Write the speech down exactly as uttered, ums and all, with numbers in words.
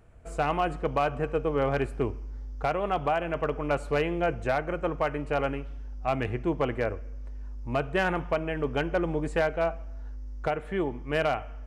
సామాజిక బాధ్యతతో వ్యవహరిస్తూ కరోనా బారిన పడకుండా స్వయంగా జాగ్రత్తలు పాటించాలని ఆమె హితవు పలికారు. మధ్యాహ్నం పన్నెండు గంటలు ముగిశాక కర్ఫ్యూ మేర